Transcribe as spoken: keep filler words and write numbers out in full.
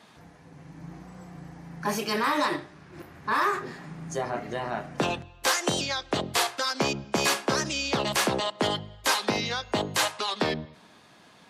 Kasih kenangan? Hah? Jahat-jahat.